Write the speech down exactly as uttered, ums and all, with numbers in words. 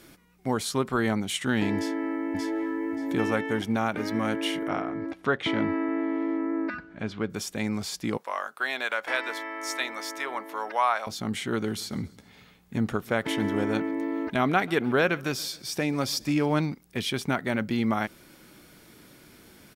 more slippery on the strings. It feels like there's not as much uh, friction as with the stainless steel bar. Granted, I've had this stainless steel one for a while, so I'm sure there's some imperfections with it. Now, I'm not getting rid of this stainless steel one. It's just not going to be my